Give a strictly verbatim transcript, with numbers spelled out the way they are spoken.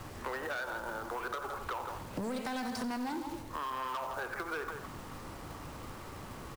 Oui, euh, bon, j'ai pas beaucoup de temps. Vous voulez parler à votre maman ? Non, est-ce que vous avez...